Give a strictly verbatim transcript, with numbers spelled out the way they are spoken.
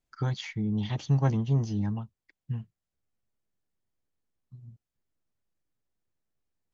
歌曲，你还听过林俊杰吗？嗯。嗯